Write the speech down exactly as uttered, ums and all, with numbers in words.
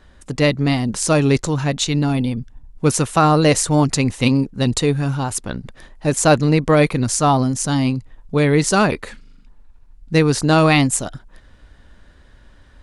The dead man, so little had she known him, was a far less haunting thing than to her husband, had suddenly broken a silence, saying, "Where is Oak?" There was no answer.